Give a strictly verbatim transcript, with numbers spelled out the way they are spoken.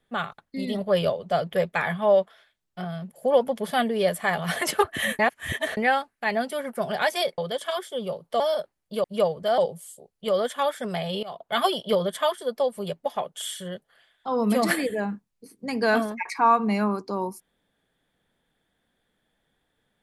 嘛，一定嗯，会有的，对吧？然后，嗯，胡萝卜不算绿叶菜了，就反正反正就是种类，而且有的超市有的有有的豆腐，有的超市没有，然后有的超市的豆腐也不好吃，哦，我们就 这里的那个法嗯。超没有豆腐。